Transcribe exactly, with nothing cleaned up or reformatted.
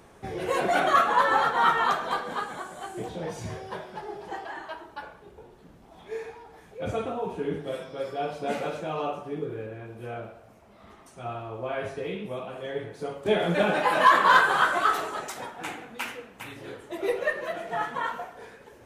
Good choice. That's not the whole truth, but but that's that, that's got a lot to do with it. And uh, uh, why I stayed? Well, I married her. So there, I'm done.